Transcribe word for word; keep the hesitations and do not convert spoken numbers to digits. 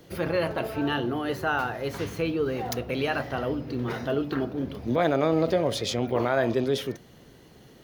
Ferrer hasta el final, ¿no? Esa, ese sello de, de pelear hasta la última, hasta el último punto. Bueno, no, no tengo obsesión por nada, intento disfrutar.